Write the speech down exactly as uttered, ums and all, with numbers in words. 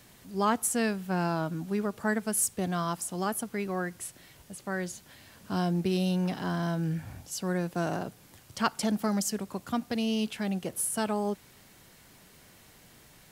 lots of, um, we were part of a spin-off, so lots of reorgs as far as um, being um, sort of a top ten pharmaceutical company, trying to get settled.